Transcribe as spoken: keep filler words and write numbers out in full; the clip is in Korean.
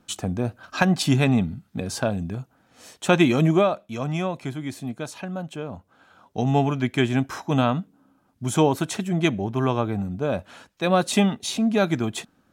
텐데 한지혜님의 사연인데요. 차디 연휴가 연이어 계속 있으니까 살만 쪄요. 온몸으로 느껴지는 푸근함, 무서워서 체중계 못 올라가겠는데 때마침 신기하게도